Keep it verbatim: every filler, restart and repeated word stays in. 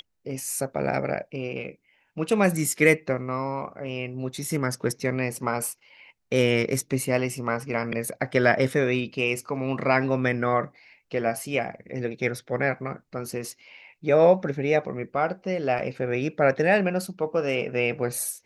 esa palabra, eh, mucho más discreto, ¿no? En muchísimas cuestiones más eh, especiales y más grandes, a que la F B I, que es como un rango menor que la C I A, es lo que quiero exponer, ¿no? Entonces, yo prefería por mi parte la F B I para tener al menos un poco de, de pues,